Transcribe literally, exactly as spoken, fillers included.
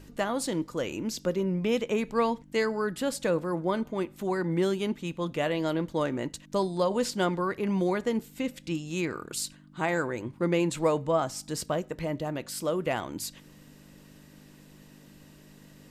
thousand claims, but in mid-April, there were just over one point four million people getting unemployment, the lowest number in more than fifty years. Hiring remains robust despite the pandemic slowdowns.